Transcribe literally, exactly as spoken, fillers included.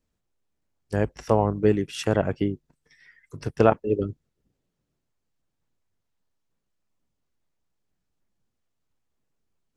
لعبت طبعا بيلي في الشارع اكيد. كنت بتلعب ايه بقى؟